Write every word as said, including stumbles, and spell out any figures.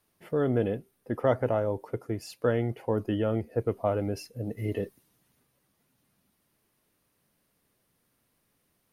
For a minute, the crocodile quickly sprang toward the young hippopotamus and ate it.